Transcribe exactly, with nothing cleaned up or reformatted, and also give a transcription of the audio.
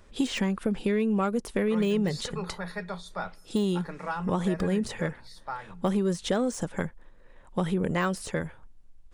He shrank from hearing Margaret's very name mentioned. He, while he blamed her, while he was jealous of her, while he renounced her,